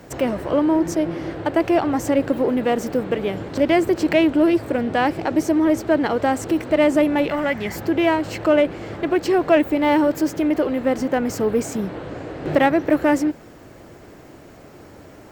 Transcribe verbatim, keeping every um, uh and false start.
v Olomouci a také o Masarykovu univerzitu v Brně. Lidé zde čekají v dlouhých frontách, aby se mohli zeptat na otázky, které zajímají ohledně studia, školy nebo čehokoliv jiného, co s těmito univerzitami souvisí. Právě procházím